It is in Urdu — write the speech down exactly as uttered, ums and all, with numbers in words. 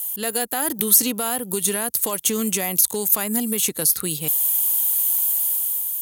لگاتار دوسری بار گجرات فارچیون جائنٹس کو فائنل میں شکست ہوئی ہے۔